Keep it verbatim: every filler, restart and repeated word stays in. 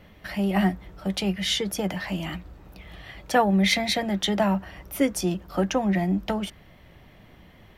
黑暗和这个世界的黑暗，叫我们深深地知道自己和众人都